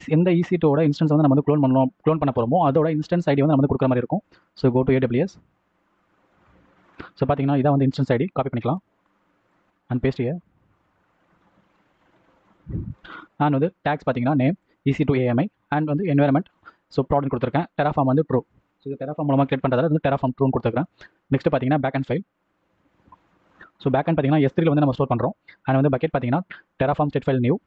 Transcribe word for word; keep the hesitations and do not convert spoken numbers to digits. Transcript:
எந்த E C two ஓட instance வந்து நம்ம வந்து க்ளோன் பண்ணணும் க்ளோன் பண்ண போகிறோமோ அதோட இன்ஸ்டன்ஸ் ஐடி வந்து நம்ம வந்து கொடுக்குற மாதிரி இருக்கும். So go to A W S. So பார்த்தீங்கன்னா இதான் வந்து இன்ஸ்டன்ஸ் ஐடி, காப்பி பண்ணிக்கலாம் அண்ட் பேஸ்ட் ஹியர். அண்ட் வந்து டேக்ஸ் பார்த்தீங்கன்னா name E C two A M I and வந்து என்வைரன்மெண்ட் ஸோ ப்ராடக்ட் கொடுத்துருக்கேன். டெராஃபார்ம் வந்து ட்ரூ. ஸோ இது டெராஃபார்ம் மூலமாக கிரியேட் பண்ணுறதால வந்து டெராஃபார்ம் ட்ரூன்னு கொடுத்துருக்கேன். நெக்ஸ்ட் பார்த்தீங்கன்னா back and file. So back and பார்த்தீங்கன்னா S three வந்து நம்ம ஸ்டோர் பண்ணுறோம். அண்ட் வந்து பக்கெட் பார்த்தீங்கன்னா டெராஃபார்ம் ஸ்டேட் ஃபைல் நியூ